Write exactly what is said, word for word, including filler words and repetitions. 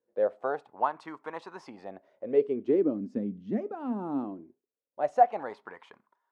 their first one two finish of the season, and making J-Bone say J-Bone. My second race prediction.